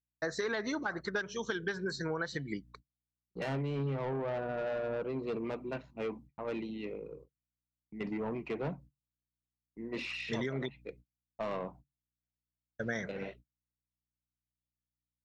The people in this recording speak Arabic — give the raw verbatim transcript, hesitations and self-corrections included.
الاسئله دي وبعد كده نشوف البيزنس المناسب ليك. يعني هو رينج المبلغ هيبقى حوالي آه، مليون كده، مش مليون أكتر جنيه من كده. اه. تمام. آه،